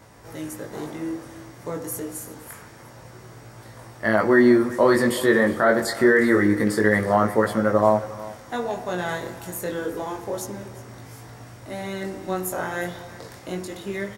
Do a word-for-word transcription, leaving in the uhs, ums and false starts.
things that they do for the citizens. Uh, were you always interested in private security, or were you considering law enforcement at all? At one point I considered law enforcement, and once I entered here,